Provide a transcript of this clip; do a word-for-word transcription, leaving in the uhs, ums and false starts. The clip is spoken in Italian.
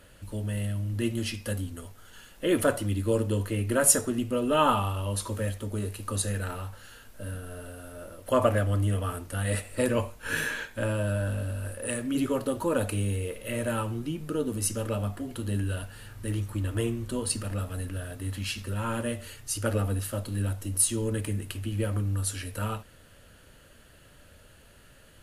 come un degno cittadino. E io infatti mi ricordo che grazie a quel libro là ho scoperto que- che cos'era, eh, qua parliamo anni novanta, eh, ero, eh, eh, mi ricordo ancora che era un libro dove si parlava appunto del, dell'inquinamento, si parlava del, del riciclare, si parlava del fatto dell'attenzione, che, che viviamo in una società